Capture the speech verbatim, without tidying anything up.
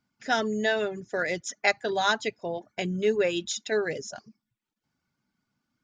become known for its ecological and New Age tourism.